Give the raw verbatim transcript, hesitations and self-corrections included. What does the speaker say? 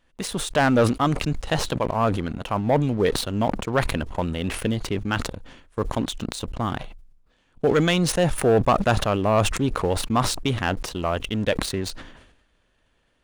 This will stand as an uncontestable argument that our modern wits are not to reckon upon the infinity of matter for a constant supply. What remains therefore but that our last recourse must be had to large indexes